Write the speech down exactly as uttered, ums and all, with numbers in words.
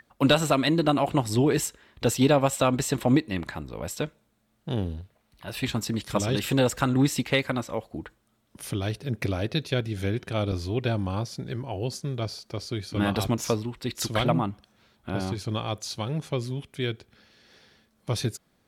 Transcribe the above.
Und dass es am Ende dann auch noch so ist, dass jeder was da ein bisschen von mitnehmen kann, so, weißt du? Hm. Das finde ich schon ziemlich krass. Und ich finde, das kann Louis C K kann das auch gut. Vielleicht entgleitet ja die Welt gerade so dermaßen im Außen, dass, dass durch so eine naja, dass Art man versucht, sich Zwang, zu klammern. Ja, dass ja. durch so eine Art Zwang versucht wird, was jetzt